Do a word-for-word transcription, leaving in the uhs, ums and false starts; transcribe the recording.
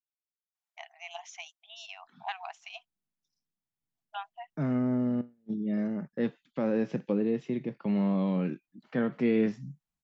del aceitillo, algo así. Entonces, Ah, ya. Eh, pa- se podría decir que es como, creo que es